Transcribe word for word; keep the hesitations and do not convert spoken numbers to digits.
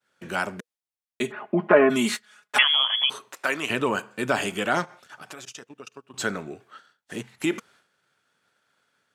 Gargani, utajených tajných hedov Eda Hegera a teraz ešte túto štvrtú cenovú. Keď